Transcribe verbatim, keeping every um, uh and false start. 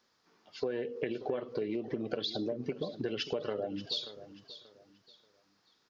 Fue el cuarto y último transatlántico de los Cuatro Grandes.